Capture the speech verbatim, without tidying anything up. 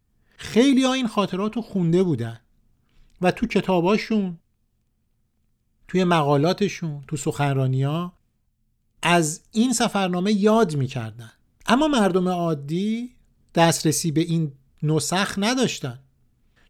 خیلی ها این خاطرات رو خونده بودن و تو کتاباشون، توی مقالاتشون، تو سخنرانی ها از این سفرنامه یاد میکردن. اما مردم عادی دسترسی به این نسخ نداشتن،